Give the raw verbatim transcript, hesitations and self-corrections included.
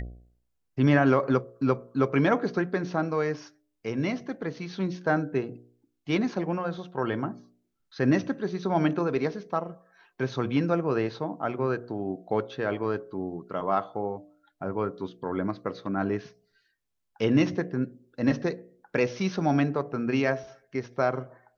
Sí, mira, lo, lo, lo, lo primero que estoy pensando es, en este preciso instante, ¿tienes alguno de esos problemas? O sea, en este preciso momento deberías estar resolviendo algo de eso, algo de tu coche, algo de tu trabajo, algo de tus problemas personales. En este, ten- en este preciso momento tendrías que estar